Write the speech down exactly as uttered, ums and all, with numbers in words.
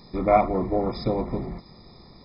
about where borosilicate